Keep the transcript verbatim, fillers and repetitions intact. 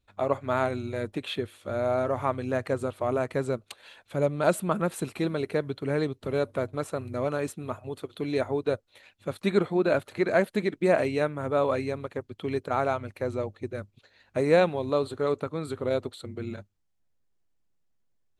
اروح معاها ال- تكشف، اروح اعمل لها كذا، ارفع لها كذا. فلما اسمع نفس الكلمه اللي كانت بتقولها لي بالطريقه بتاعت مثلا لو انا اسمي محمود فبتقول لي يا حوده، فافتكر حوده، افتكر افتكر بيها ايامها بقى، وايام ما كانت بتقول لي تعالى اعمل كذا وكده. ايام والله وذكريات، وتكون ذكريات اقسم بالله.